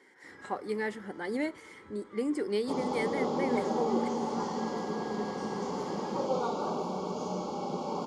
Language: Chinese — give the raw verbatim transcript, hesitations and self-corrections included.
好，应该是很难，因为你零九年、一零年那那个时候我。